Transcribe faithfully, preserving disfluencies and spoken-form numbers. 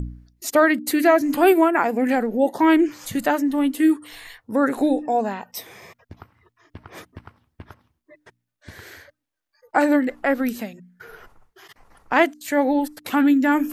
Started two thousand twenty-one, I learned how to wall climb. two thousand twenty-two, vertical, all that. I learned everything. I had struggles coming down